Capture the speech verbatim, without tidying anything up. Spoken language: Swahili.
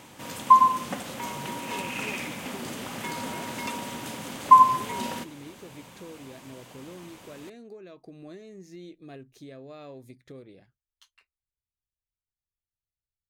Limeitwa Victoria na wakoloni kwa lengo la kumwenzi malkia wao Victoria.